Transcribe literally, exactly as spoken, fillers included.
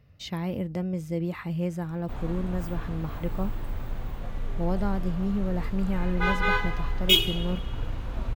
شعائر دم الذبيحة هذا على قرون مذبح المحرقة، ووضع دهنه ولحمه على المذبح لتحترق بالنار